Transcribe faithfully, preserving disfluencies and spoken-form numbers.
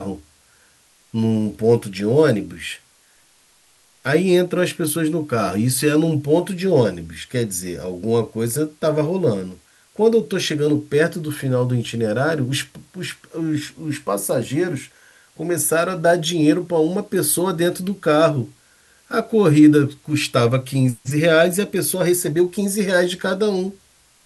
num ponto de ônibus, aí entram as pessoas no carro. Isso é num ponto de ônibus, quer dizer, alguma coisa estava rolando. Quando eu estou chegando perto do final do itinerário, os, os, os, os passageiros começaram a dar dinheiro para uma pessoa dentro do carro. A corrida custava quinze reais e a pessoa recebeu quinze reais de cada um.